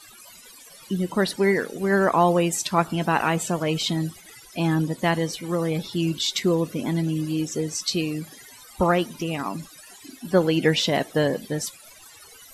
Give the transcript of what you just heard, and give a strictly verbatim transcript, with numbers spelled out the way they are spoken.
you know, of course, we're we're always talking about isolation, and that that is really a huge tool the enemy uses to break down the leadership, the this